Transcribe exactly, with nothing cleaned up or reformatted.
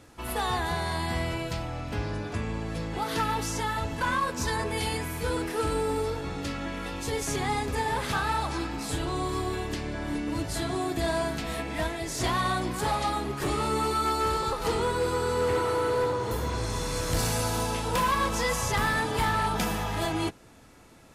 我好想抱着你诉苦，却显得好无助，无助的让人想痛苦。我只想要和你